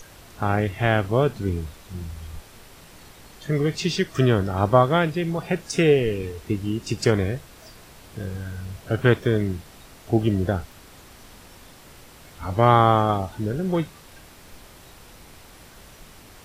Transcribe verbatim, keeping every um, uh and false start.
I have a dream. 음. 천구백칠십구 년 아바가 이제 뭐 해체되기 직전에 에, 발표했던 곡입니다. 아바 하면은 뭐